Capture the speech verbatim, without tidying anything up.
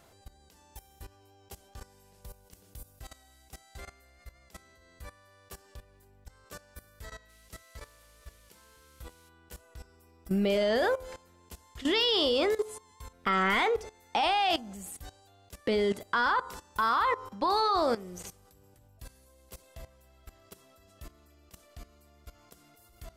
Milk, grains and eggs build up our bones.